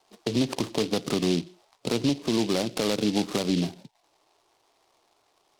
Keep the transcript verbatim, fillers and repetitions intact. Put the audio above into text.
És més costós de produir, però és més soluble que la riboflavina.